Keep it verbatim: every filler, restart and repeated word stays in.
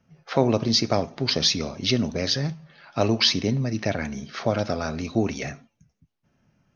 Fou la principal possessió genovesa a l'occident mediterrani, fora de la Ligúria.